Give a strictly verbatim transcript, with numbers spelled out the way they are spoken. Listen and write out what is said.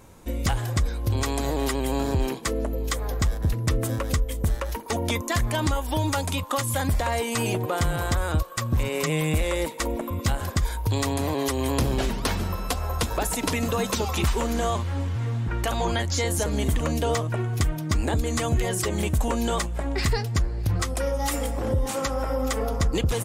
mm. Ukitaka mavumba nkikosa ntaiba eh, ah, mm. Basi pindua hicho kiuno kama unacheza midundo, nami niongeze mikuno. Nipe